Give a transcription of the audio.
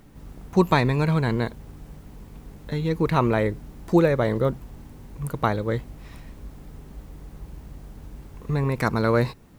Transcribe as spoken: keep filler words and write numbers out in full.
พูดไปแม่งก็เท่านั้นน่ะไอ้เหี้ยกูทำอะไรพูดอะไรไปมันก็มันก็ไปแล้วเว้ยแม่งไม่กลับมาแล้วเว้ย